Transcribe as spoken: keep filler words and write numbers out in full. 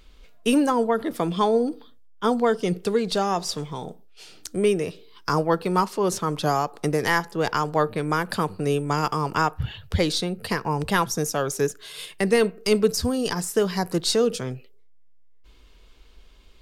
Even though I'm working from home, I'm working three jobs from home. Meaning, I'm working my full-time job, and then after it, I'm working my company, my um outpatient um, counseling services. And then in between, I still have the children.